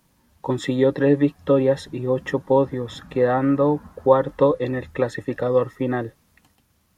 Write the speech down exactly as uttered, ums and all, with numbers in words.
Consiguió tres victorias y ocho podios, quedando cuarto en el clasificador final.